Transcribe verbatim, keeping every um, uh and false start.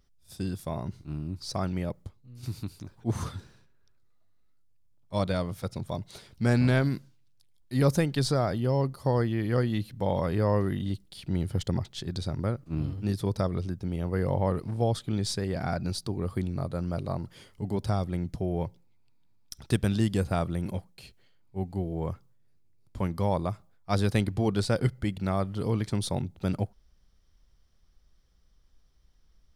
Fy fan. Mm. Sign me up. Mm. uh. Ja, det är väl fett som fan. Men mm. eh, jag tänker så här, jag har ju jag gick bara jag gick min första match i december. Mm. Ni två tävlat lite mer än vad jag har. Vad skulle ni säga är den stora skillnaden mellan att gå tävling på typ en ligatävling och att gå på en gala? Alltså jag tänker både så här uppbyggnad och liksom sånt, men också